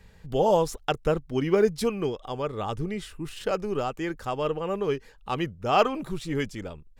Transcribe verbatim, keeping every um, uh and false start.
বস আর তাঁর পরিবারের জন্য আমার রাঁধুনি সুস্বাদু রাতের খাবার বানানোয় আমি দারুণ খুশি হয়েছিলাম।